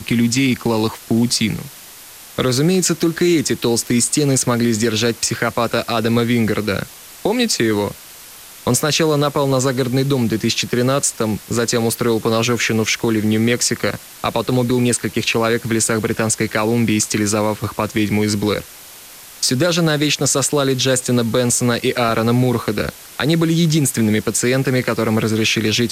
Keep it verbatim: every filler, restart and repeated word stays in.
людей и клал их в паутину. Разумеется, только эти толстые стены смогли сдержать психопата Адама Вингарда. Помните его? Он сначала напал на загородный дом в две тысячи тринадцатом, затем устроил поножовщину в школе в Нью-Мексико, а потом убил нескольких человек в лесах Британской Колумбии, стилизовав их под ведьму из Блэр. Сюда же навечно сослали Джастина Бенсона и Аарона Мурхеда. Они были единственными пациентами, которым разрешили жить